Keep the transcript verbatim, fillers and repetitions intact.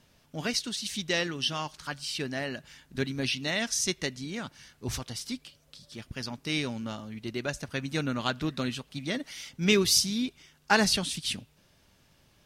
On reste aussi fidèle au genre traditionnel de l'imaginaire, c'est-à-dire au fantastique, qui, qui est représenté, on a eu des débats cet après-midi, on en aura d'autres dans les jours qui viennent, mais aussi à la science-fiction.